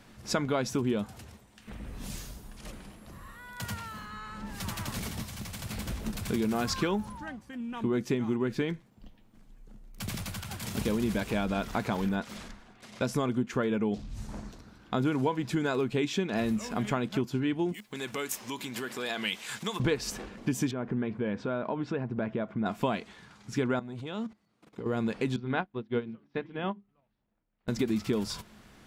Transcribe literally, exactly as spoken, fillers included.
Some guy still here. There you go, nice kill. Good work, team. Good work, team. Okay, we need back out of that. I can't win that. That's not a good trade at all. I'm doing a one v two in that location, and I'm trying to kill two people when they're both looking directly at me. Not the best decision I can make there, so I obviously had to back out from that fight. Let's get around here. Go around the edge of the map. Let's go in the center now. Let's get these kills.